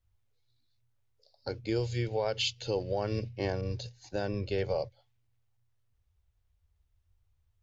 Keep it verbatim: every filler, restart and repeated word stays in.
Ogilvy watched till one and then gave up.